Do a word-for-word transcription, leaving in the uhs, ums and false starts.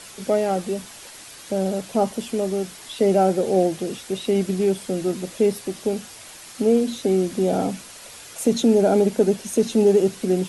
Bayağı bir e, tartışmalı şeyler de oldu. İşte şeyi biliyorsundur, bu Facebook'un ne şeyiydi ya, seçimleri, Amerika'daki seçimleri etkilemiş